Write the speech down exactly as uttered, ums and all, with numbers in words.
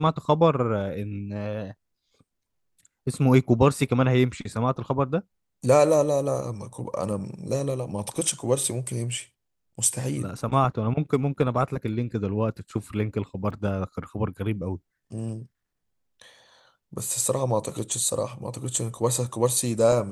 سمعت خبر ان اسمه ايه كوبارسي كمان هيمشي؟ سمعت الخبر ده؟ لا لا لا لا ما كوب... انا لا لا لا ما اعتقدش كوبارسي ممكن يمشي. لا، مستحيل. سمعته. انا ممكن ممكن ابعت لك اللينك دلوقتي تشوف لينك الخبر ده. كان خبر غريب قوي. مم. بس الصراحه ما اعتقدش الصراحه ما اعتقدش ان كوبارسي كوبارسي ده